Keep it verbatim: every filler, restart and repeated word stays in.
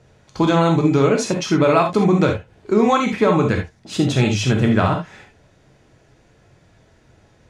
도전하는 분들, 새 출발을 앞둔 분들, 응원이 필요한 분들 신청해 주시면 됩니다.